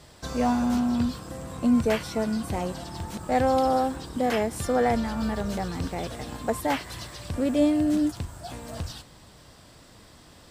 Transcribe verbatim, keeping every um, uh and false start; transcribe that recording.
yung injection site. Pero the rest, wala na akong naramdaman kahit ano. Basta within